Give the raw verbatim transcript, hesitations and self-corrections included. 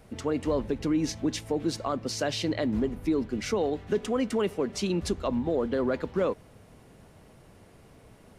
In twenty twelve victories, which focused on possession and midfield control, the twenty twenty-four team took a more direct approach.